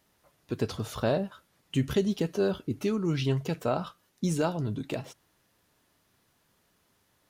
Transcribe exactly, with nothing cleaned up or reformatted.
Peut-être frère du prédicateur et théologien cathare Izarn de Castres.